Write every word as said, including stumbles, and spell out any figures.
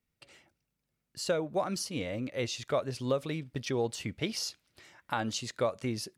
So what I'm seeing is she's got this lovely bejeweled two-piece, and she's got these